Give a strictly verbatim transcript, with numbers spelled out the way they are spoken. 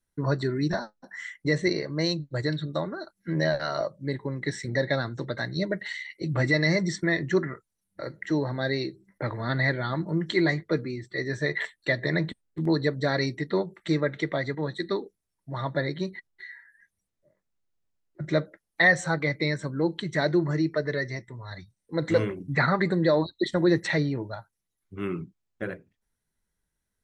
बहुत जरूरी था। जैसे मैं एक भजन सुनता हूँ ना, न- मेरे को उनके सिंगर का नाम तो पता नहीं है, बट एक भजन है जिसमें जो जो हमारे भगवान है राम, उनकी लाइफ पर बेस्ड है। जैसे कहते हैं ना कि वो जब जा रही थी तो केवट के पास जब पहुंचे तो वहां पर है कि मतलब ऐसा कहते हैं सब लोग कि जादू भरी पद रज है तुम्हारी। मतलब हम्म। जहां भी तुम जाओगे कुछ ना कुछ अच्छा ही होगा। हम्म। करेक्ट।